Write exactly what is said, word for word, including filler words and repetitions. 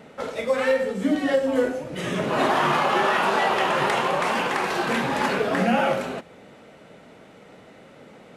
Ik hoor even een duwtje in de lucht. Nou.